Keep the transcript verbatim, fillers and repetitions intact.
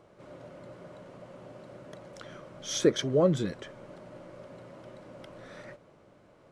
Six ones in it.